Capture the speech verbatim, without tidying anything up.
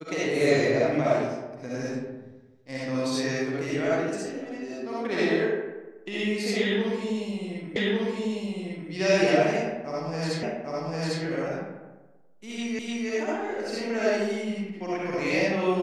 que eh, animales, ¿entendés? Entonces, lo que yo haría sería no creer y seguir con mi, seguir con mi vida diaria, vamos a decir, vamos a decir, ¿verdad? Y, y dejar siempre ahí por recorriendo.